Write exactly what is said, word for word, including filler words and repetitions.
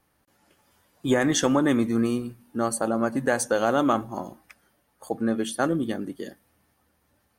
یعنی شما نمیدونی؟ ناسلامتی دست به قلمم ها. خب نوشتنو میگم دیگه.